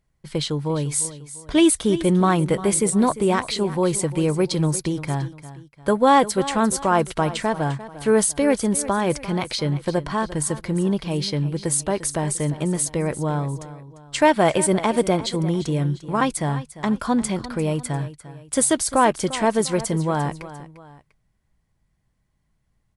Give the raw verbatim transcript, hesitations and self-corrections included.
Official voice. Please keep in mind that this is not the actual voice of the original speaker. The words were transcribed by Trevor, through a spirit-inspired connection for the purpose of communication with the spokesperson in the spirit world. Trevor is an evidential medium, writer, and content creator. To subscribe to Trevor's written work,